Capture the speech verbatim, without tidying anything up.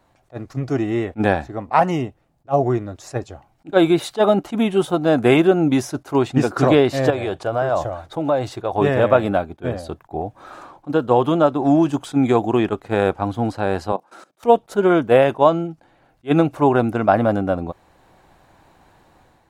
된 분들이 네. 지금 많이 나오고 있는 추세죠. 그러니까 이게 시작은 티비조선의 내일은 미스트롯인가 미스트롯. 그게 시작이었잖아요. 네. 그렇죠. 송가인 씨가 거의 네. 대박이 나기도 네. 했었고. 근데 너도 나도 우후죽순격으로 이렇게 방송사에서 트로트를 내건 예능 프로그램들을 많이 만든다는 거.